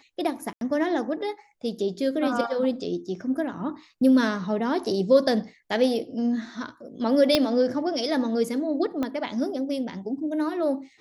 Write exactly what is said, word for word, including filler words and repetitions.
Cái đặc sản của nó là quýt á, thì chị chưa có đi Jeju nên chị chị không có rõ. Nhưng mà hồi đó chị vô tình, tại vì mọi người đi mọi người không có nghĩ là mọi người sẽ mua quýt, mà các bạn hướng dẫn viên bạn cũng không có nói luôn.